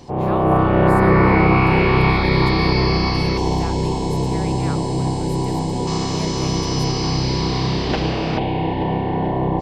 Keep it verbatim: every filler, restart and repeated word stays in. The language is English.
how far someone will go in financial even if that means carrying out one of the most difficult and dangerous